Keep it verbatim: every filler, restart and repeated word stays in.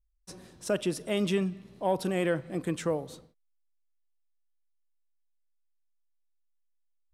such as engine, alternator, and controls.